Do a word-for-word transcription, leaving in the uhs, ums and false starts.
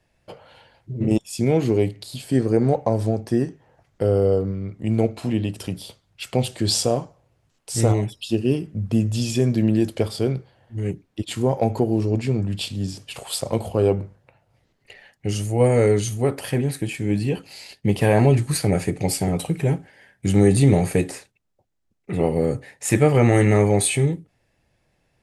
Mais Mhm. sinon, j'aurais kiffé vraiment inventer euh, une ampoule électrique. Je pense que ça, ça a Mhm. inspiré des dizaines de milliers de personnes. Oui. Et tu vois, encore aujourd'hui, on l'utilise. Je trouve ça incroyable. Je vois, euh, je vois très bien ce que tu veux dire, mais carrément, du coup, ça m'a fait penser à un truc là. Je me dis, mais en fait, genre, euh, c'est pas vraiment une invention,